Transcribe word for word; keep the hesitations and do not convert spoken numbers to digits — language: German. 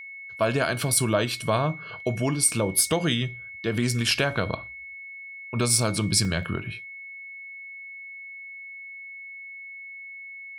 weil der einfach so leicht war, obwohl es laut Story der wesentlich stärker war. Und das ist halt so ein bisschen merkwürdig.